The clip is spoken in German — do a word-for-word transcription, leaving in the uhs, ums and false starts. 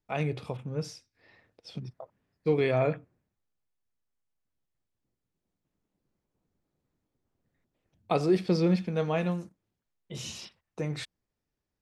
eingetroffen ist. Das finde ich auch surreal. Also ich persönlich bin der Meinung, ich denke